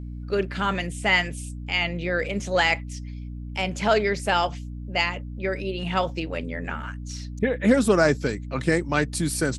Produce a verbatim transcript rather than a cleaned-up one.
good common sense and your intellect and tell yourself that you're eating healthy when you're not. Here, here's what I think, okay? My two cents.